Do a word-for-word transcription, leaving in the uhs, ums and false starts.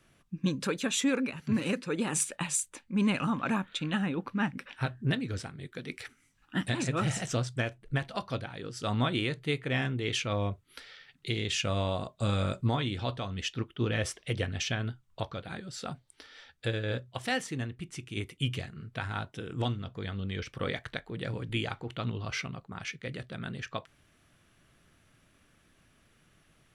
mint hogyha sürgetnéd, hogy ezt, ezt minél hamarabb csináljuk meg. Hát nem igazán működik. Ez, ez, az. ez az, mert, mert akadályozza a mai értékrend és a, és a, a mai hatalmi struktúra ezt egyenesen akadályozza. A felszínen picikét igen, tehát vannak olyan uniós projektek, ugye, hogy diákok tanulhassanak másik egyetemen, és kap